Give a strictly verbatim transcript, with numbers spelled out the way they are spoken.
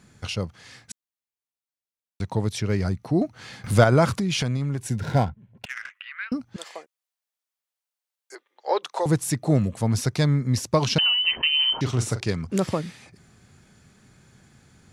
עכשיו, זה קובץ שירי הייקו, והלכתי שנים לצדך. נכון. עוד קובץ סיכום, הוא כבר מסכם מספר שנים, צריך לסכם. נכון.